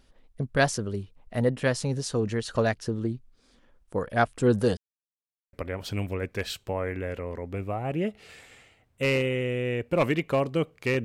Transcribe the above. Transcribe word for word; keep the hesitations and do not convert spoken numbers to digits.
impressively and addressing the soldiers collectively. For after this. Parliamo se non volete spoiler o robe varie. E, però vi ricordo che